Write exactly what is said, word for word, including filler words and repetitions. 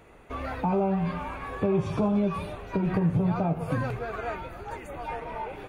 Ale to już koniec tej konfrontacji.